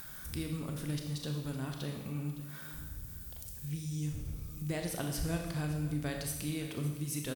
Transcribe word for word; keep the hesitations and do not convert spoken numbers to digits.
geben und vielleicht nicht darüber nachdenken, wie, wer das alles hören kann, wie weit das geht und wie sie das